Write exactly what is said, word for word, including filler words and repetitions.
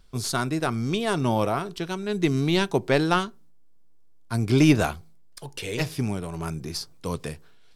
ο Σάντι ήταν μία ώρα και έκαναν τη μία κοπέλα Αγγλίδα. Okay. Έθιμο το όνομα της τότε.